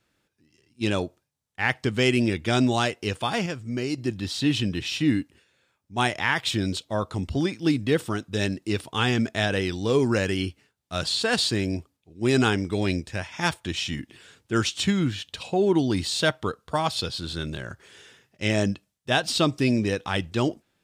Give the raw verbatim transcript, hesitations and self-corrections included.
you know, activating a gun light, if I have made the decision to shoot, my actions are completely different than if I am at a low ready assessing when I'm going to have to shoot. There's two totally separate processes in there. And that's something that I don't